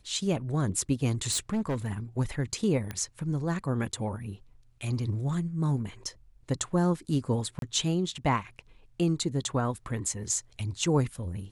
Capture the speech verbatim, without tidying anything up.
She at once began to sprinkle them with her tears from the lacrimatory, and in one moment the twelve eagles were changed back into the twelve princes, and joyfully